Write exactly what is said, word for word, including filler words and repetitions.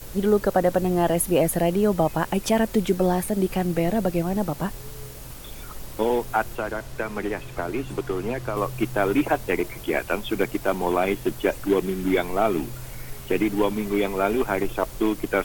Dulu kepada pendengar S B S Radio, Bapak, acara tujuh belasan di Canberra bagaimana, Bapak? Oh, acara kita meriah sekali. Sebetulnya kalau kita lihat dari kegiatan, sudah kita mulai sejak dua minggu yang lalu. Jadi dua minggu yang lalu hari Sabtu kita